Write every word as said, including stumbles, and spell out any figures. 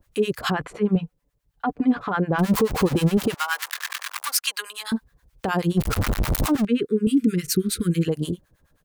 एक हादसे में अपने ख़ानदान को खो देने के बाद उसकी दुनिया तारीक और बेउम्मीद महसूस होने लगी।